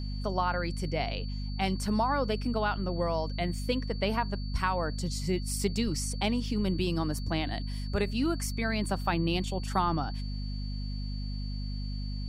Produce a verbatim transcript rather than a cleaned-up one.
the lottery today, and tomorrow they can go out in the world and think that they have the power to s- seduce any human being on this planet. But if you experience a financial trauma,